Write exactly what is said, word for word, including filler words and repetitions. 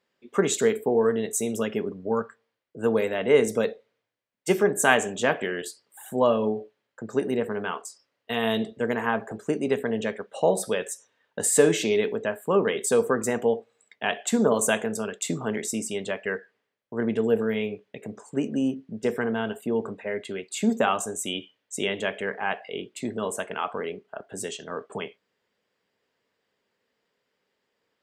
pretty straightforward, and it seems like it would work the way that is, but different size injectors flow completely different amounts, and they're going to have completely different injector pulse widths associated with that flow rate. So for example, at two milliseconds on a two hundred c c injector, we're going to be delivering a completely different amount of fuel compared to a two thousand c c injector at a two millisecond operating uh, position or point.